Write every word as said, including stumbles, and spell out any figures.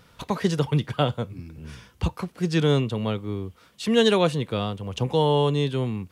팍팍해지다 보니까 음. 팍팍해지는 정말 그 십 년이라고 하시니까 정말 정권이 좀